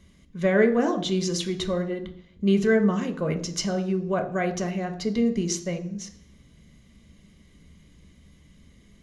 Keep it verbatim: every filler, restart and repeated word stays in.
"Very well," Jesus retorted, "neither am I going to tell you what right I have to do these things."